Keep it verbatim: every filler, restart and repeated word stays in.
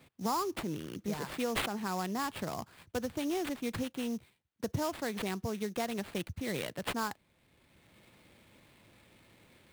wrong to me because yeah. it feels somehow unnatural. But the thing is, if you're taking the pill, for example, you're getting a fake period. That's not